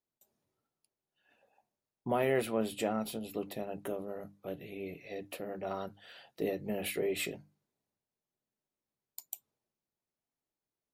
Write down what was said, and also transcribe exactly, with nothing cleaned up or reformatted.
Myers was Johnson's lieutenant governor, but he had turned on the administration.